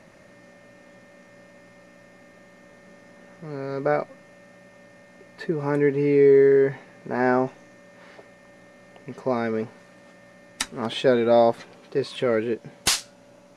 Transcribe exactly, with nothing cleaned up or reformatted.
Uh, about two hundred here now. And climbing. I'll shut it off, discharge it.